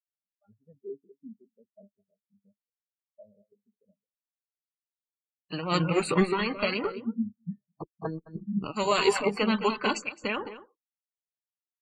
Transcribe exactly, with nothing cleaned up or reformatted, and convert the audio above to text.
اللي هو الدروس اونلاين تقريبا، هو اسمه كده البودكاست بتاعه.